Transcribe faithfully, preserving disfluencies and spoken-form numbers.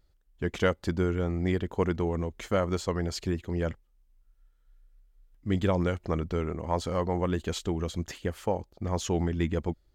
Jag kröp till dörren ner i korridoren och kvävdes av mina skrik om hjälp. Min granne öppnade dörren och hans ögon var lika stora som tefat när han såg mig ligga på